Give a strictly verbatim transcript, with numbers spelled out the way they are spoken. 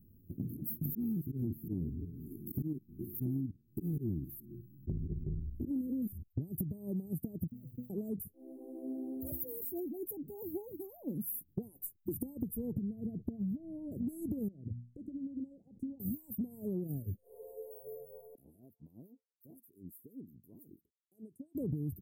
Want to borrow my spotlight? The flashlight lights up the whole house. What? The Star Patrol can light up the whole neighborhood. It can illuminate up to a half mile away. A half mile? That's insanely bright. And the Turbo Boost